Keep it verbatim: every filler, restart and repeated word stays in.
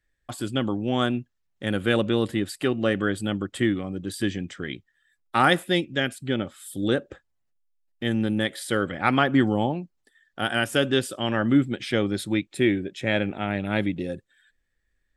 is number one and availability of skilled labor is number two on the decision tree. I think that's going to flip in the next survey. I might be wrong. Uh, and I said this on our movement show this week too, that Chad and I and Ivy did.